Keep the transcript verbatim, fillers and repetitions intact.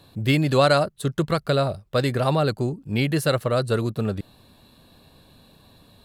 దీని ద్వారా చుట్టుప్రక్కల పది గ్రామాలకు నీటి సరఫరా జరుగుతున్నది.